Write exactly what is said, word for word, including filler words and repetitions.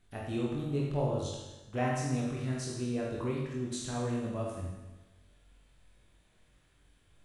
At the opening they paused, glancing apprehensively at the great roots towering above them.